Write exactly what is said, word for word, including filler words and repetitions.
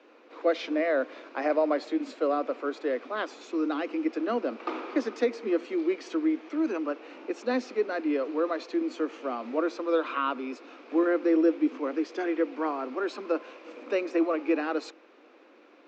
questionnaire I have all my students fill out the first day of class so then I can get to know them. Because it takes me a few weeks to read through them, but it's nice to get an idea where my students are from, what are some of their hobbies, where have they lived before, have they studied abroad, what are some of the things they want to get out of school.